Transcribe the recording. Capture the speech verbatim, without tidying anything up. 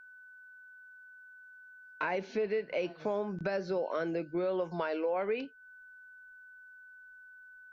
I fitted a chrome bezel on the grille of my lorry.